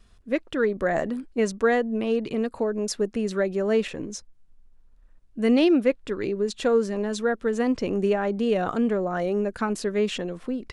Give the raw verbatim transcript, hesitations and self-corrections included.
Victory bread is bread made in accordance with these regulations. The name Victory was chosen as representing the idea underlying the conservation of wheat.